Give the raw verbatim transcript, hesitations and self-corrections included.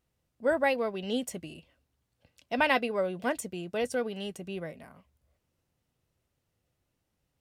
we're right where we need to be. It might not be where we want to be, but it's where we need to be right now.